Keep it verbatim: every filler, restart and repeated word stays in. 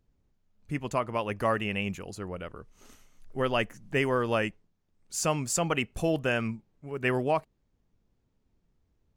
people talk about like guardian angels or whatever, where like they were like some somebody pulled them. They were walking